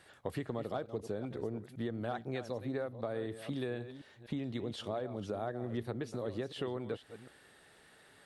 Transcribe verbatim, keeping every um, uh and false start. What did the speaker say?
auf vier Komma drei Prozent. Und wir merken jetzt auch wieder bei viele, vielen, die uns schreiben und sagen, wir vermissen euch jetzt schon. Das